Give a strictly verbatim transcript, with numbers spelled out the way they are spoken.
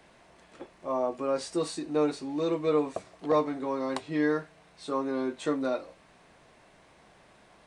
uh, but I still see, notice a little bit of rubbing going on here, so I'm going to trim that